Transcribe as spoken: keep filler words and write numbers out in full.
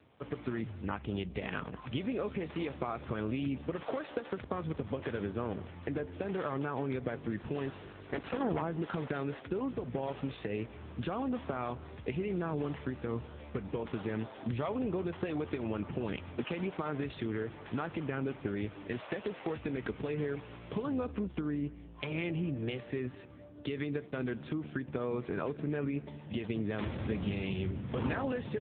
for three, knocking it down, giving O K C a five-point lead. But of course, Steph responds with a bucket of his own, and the Thunder are now only up by three points. And Tony Wiseman comes down and steals the ball from Shea, drawing the foul, and hitting now one free throw, but both of them drawing and Golden State within one point. But K D finds his shooter, knocking down the three, and Steph is forced to make a play here, pulling up from three, and he misses, giving the Thunder two free throws and ultimately giving them the game. But now let's just